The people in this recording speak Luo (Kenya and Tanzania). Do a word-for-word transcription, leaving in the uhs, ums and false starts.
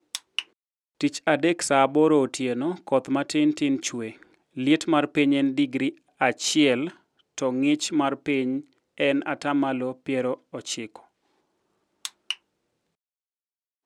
Tich adek saa aboro otieno koth matin tin chwe, liet mar piny en digri achiel to ng'ich mar piny en atamalo piero ochiko.